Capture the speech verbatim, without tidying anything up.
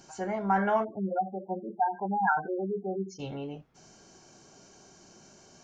ma non in grosse quantità come altri roditori simili.